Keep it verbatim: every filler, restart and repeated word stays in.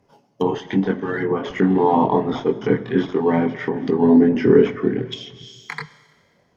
Most contemporary Western law on the subject is derived from the Roman jurisprudence.